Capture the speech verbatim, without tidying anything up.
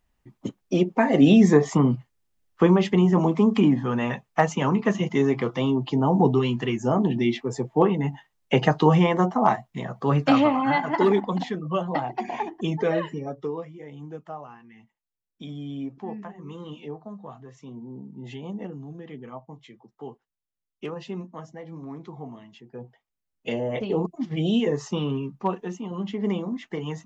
E Paris, assim, foi uma experiência muito incrível, né? Assim, a única certeza que eu tenho que não mudou em três anos, desde que você foi, né? É que a torre ainda tá lá, né? A torre tava lá, a torre continua lá. Então, assim, a torre ainda tá lá, né? E, pô, pra Uhum. mim, eu concordo, assim, em gênero, número e grau contigo. Pô, eu achei uma cidade muito romântica. É, eu Sim. não vi, assim, pô, assim, eu não tive nenhuma experiência